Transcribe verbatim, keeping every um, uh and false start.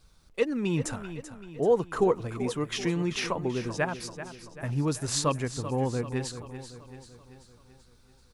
In the meantime, all the court ladies were extremely troubled at his absence, and he was the subject of all their discourse.